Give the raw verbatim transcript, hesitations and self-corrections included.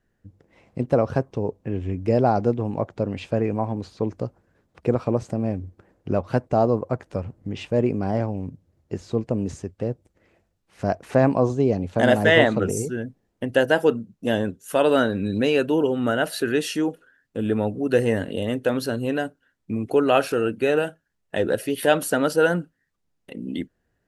انت لو خدته الرجالة عددهم اكتر مش فارق معاهم السلطة، كده خلاص تمام. لو خدت عدد اكتر مش فارق معاهم السلطة من الستات، ف- فاهم قصدي؟ يعني فاهم انا انا عايز فاهم اوصل بس لايه؟ انت هتاخد يعني فرضا ان المية دول هم نفس الريشيو اللي موجودة هنا. يعني انت مثلا هنا من كل عشرة رجالة هيبقى في خمسة مثلا